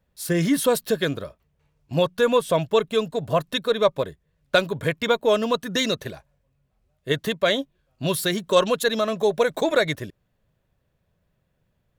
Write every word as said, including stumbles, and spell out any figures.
ସେହି ସ୍ୱାସ୍ଥ୍ୟକେନ୍ଦ୍ର ମୋତେ ମୋ ସମ୍ପର୍କୀୟଙ୍କୁ ଭର୍ତ୍ତି କରିବା ପରେ ତାଙ୍କୁ ଭେଟିବାକୁ ଅନୁମତି ଦେଇନଥିଲା, ଏଥିପାଇଁ ମୁଁ ସେହି କର୍ମଚାରୀମାନଙ୍କ ଉପରେ ଖୁବ୍ ରାଗିଥିଲି।